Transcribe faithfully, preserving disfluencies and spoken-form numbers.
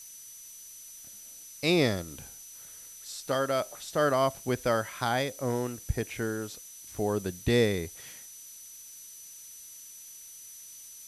And start up, start off with our high-owned pitchers for the day.